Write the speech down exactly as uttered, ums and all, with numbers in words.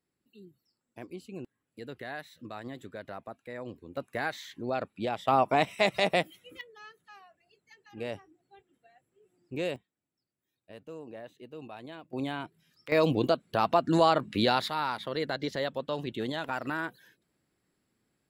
M I sih itu guys, mbahnya juga dapat keong buntet guys, luar biasa. Oke. Nggih. Nggih. Itu guys, itu mbahnya punya keong buntet dapat luar biasa. Sorry tadi saya potong videonya karena